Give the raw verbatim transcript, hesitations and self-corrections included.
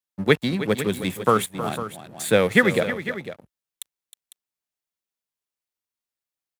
Wiki, which was the first one. So here we go. Here we go.